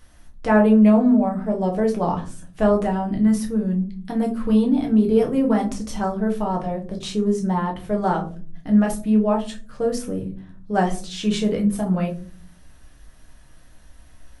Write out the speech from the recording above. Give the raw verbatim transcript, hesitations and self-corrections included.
Doubting no more her lover's loss, fell down in a swoon, and the queen immediately went to tell her father that she was mad for love, and must be watched closely, lest she should in some way